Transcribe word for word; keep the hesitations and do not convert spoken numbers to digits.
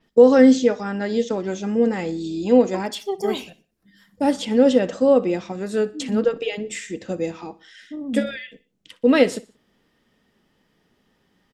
我很喜欢的一首就是木乃伊，因为我觉得他前对对对，奏写，他前奏写的特别好，就是前奏嗯的编曲特别好。就嗯，我每次